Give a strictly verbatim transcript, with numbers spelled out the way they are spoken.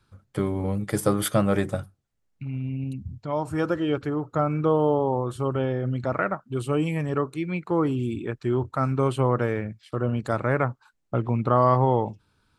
¿Tú qué estás buscando ahorita? Mm, No, fíjate que yo estoy buscando sobre mi carrera. Yo soy ingeniero químico y estoy buscando sobre, sobre mi carrera, algún trabajo